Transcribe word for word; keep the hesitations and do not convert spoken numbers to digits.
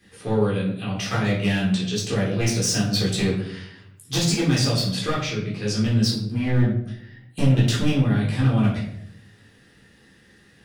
forward, and, and I'll try again to just write at least a sentence or two, just to give myself some structure, because I'm in this weird in-between where I kind of want to